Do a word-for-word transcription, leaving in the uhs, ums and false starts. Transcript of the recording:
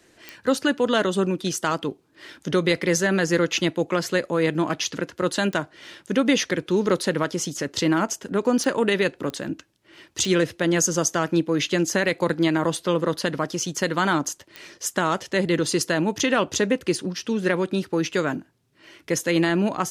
Rostly podle rozhodnutí státu. V době krize meziročně poklesly o jedno a čtvrt procenta. V době škrtů v roce dva tisíce třináct dokonce o devět procent. Příliv peněz za státní pojištěnce rekordně narostl v roce dva tisíce dvanáct. Stát tehdy do systému přidal přebytky z účtů zdravotních pojišťoven. Ke stejnému a